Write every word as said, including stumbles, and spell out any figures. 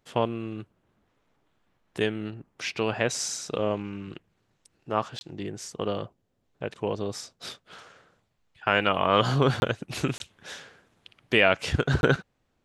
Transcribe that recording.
von dem Sto-Hess ähm, Nachrichtendienst oder Headquarters. Keine Ahnung. Berg.